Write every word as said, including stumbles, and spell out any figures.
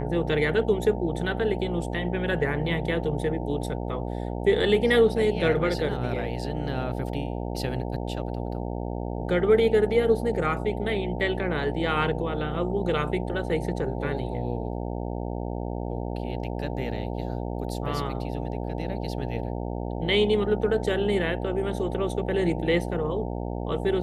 से उतर गया था, तुमसे पूछना था लेकिन उस टाइम पे मेरा ध्यान नहीं आया कि यार तुमसे भी पूछ सकता हूँ फिर, लेकिन यार उसने एक गड़बड़ कर दिया। राइजन फिफ्टी सेवन, अच्छा बताओ बताओ। गड़बड़ ये कर दिया यार उसने, ग्राफिक ना इंटेल का डाल दिया आर्क वाला, अब वो ग्राफिक थोड़ा सही से चलता नहीं है। ओके, दिक्कत दे रहा है क्या? कुछ स्पेसिफिक चीजों में दिक्कत दे रहा है, किसमें दे रहा है? नहीं नहीं मतलब थोड़ा चल नहीं रहा है, तो अभी मैं सोच रहा हूँ उसको पहले रिप्लेस करवाऊँ और फिर